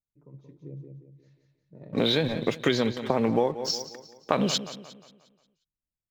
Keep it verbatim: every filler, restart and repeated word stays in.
Mas, é, mas por exemplo, pá, no boxe, pá, nos